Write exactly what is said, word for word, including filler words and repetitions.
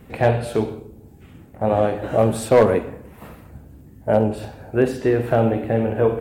cancel, and I, I'm sorry. And this dear family came and helped